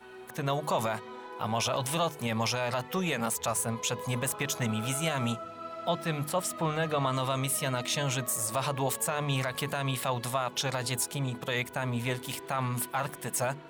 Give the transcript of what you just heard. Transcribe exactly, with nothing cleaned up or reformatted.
Akty naukowe, a może odwrotnie, może ratuje nas czasem przed niebezpiecznymi wizjami. O tym, co wspólnego ma nowa misja na Księżyc z wahadłowcami, rakietami V dwa czy radzieckimi projektami wielkich tam w Arktyce,